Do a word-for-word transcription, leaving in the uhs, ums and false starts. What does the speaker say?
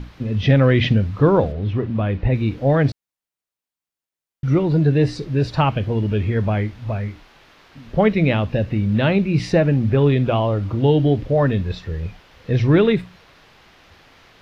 A Generation of Girls, written by Peggy Orenstein, drills into this this topic a little bit here by by pointing out that the ninety-seven billion dollar global porn industry is really